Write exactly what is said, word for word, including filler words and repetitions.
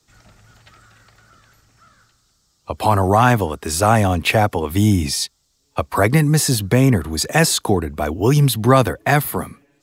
Upon arrival at the Zion Chapel of Ease, a pregnant Missus Baynard was escorted by William's brother Ephraim